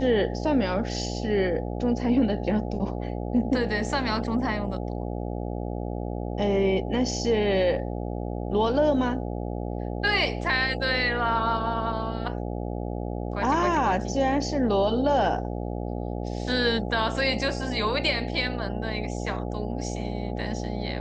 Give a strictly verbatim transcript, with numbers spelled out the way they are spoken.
是蒜苗是中餐用的比较多。对对，蒜苗中餐用的多。哎，那是罗勒吗？对，猜对了。啊，居然是罗勒。是的，所以就是有一点偏门的一个小东西，但是也